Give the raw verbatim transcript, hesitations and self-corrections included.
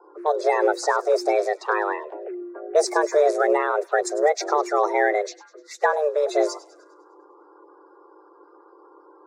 gem of Southeast Asia, Thailand. This country is renowned for its rich cultural heritage, stunning beaches,